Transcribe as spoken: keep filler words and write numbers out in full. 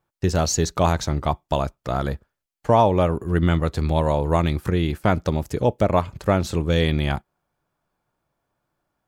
sisälsi siis kahdeksan kappaletta, eli Prowler, Remember Tomorrow, Running Free, Phantom of the Opera, Transylvania,